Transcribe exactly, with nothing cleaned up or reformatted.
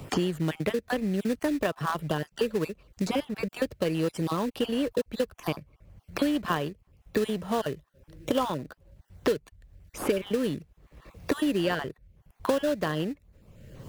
जीव मंडल पर न्यूनतम प्रभाव डालते हुए जल विद्युत परियोजनाओं के लिए उपयुक्त हैं। तुई भाई, तुई भौल, त्लोंग, तुत, सिरलुई, तुई रियाल, कोलोदाइन,